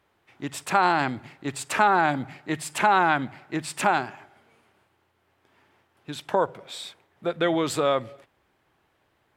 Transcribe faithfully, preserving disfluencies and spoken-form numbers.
It's time, it's time, it's time, it's time. His purpose. That there was a